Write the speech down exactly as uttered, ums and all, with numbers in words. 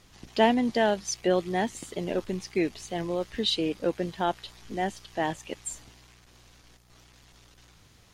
Diamond doves build nests in open scoops and will appreciate open-topped nest baskets.